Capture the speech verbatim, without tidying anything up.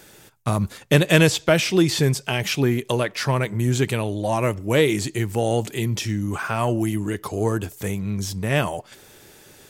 Um, and, and especially since actually electronic music in a lot of ways evolved into how we record things now.